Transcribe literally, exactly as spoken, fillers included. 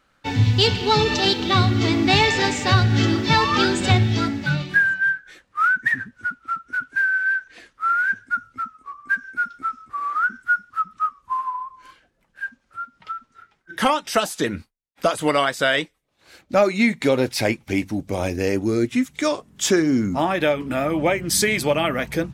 It won't take long when there's a song to help you set the pace. You can't trust him. That's what I say. No, you've got to take people by their word. You've got to. I don't know. Wait and see's what I reckon.